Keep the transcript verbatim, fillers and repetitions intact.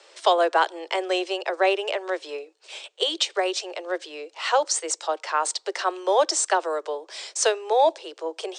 follow button and leaving a rating and review. Each rating and review helps this podcast become more discoverable so more people can